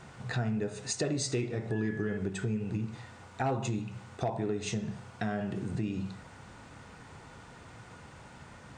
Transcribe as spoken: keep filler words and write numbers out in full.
kind of steady state equilibrium between the algae population and the